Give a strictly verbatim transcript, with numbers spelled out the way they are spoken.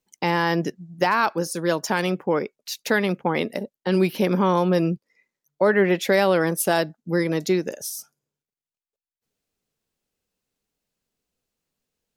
And that was the real turning point, turning point. And we came home and ordered a trailer and said, we're going to do this.